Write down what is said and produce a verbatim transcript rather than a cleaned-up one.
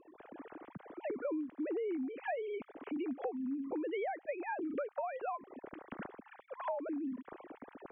ไม่ได้มีใครที่ผมผมไม่ได้อยากแต่งงานบ่อยๆหรอกเพราะมัน